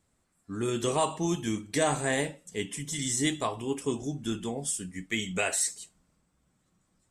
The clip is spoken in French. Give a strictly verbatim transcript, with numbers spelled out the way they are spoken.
Le drapeau de Garay est utilisé par d'autres groupes de danse du Pays basque.